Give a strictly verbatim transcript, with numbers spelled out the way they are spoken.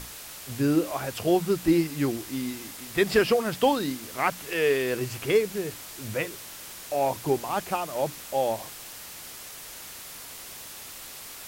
ved at have truffet det jo i, i den situation, han stod i, ret øh, risikable valg, og gå meget klart op og